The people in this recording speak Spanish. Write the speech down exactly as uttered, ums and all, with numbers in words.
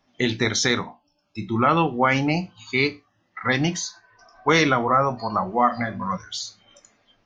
El tercero, titulado Wayne G Remix, fue elaborado por la Warner Bros.